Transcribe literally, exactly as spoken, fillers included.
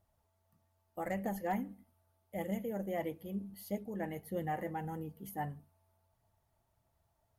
Horretaz gain, erregeordearekin sekulan ez zuen harreman onik izan.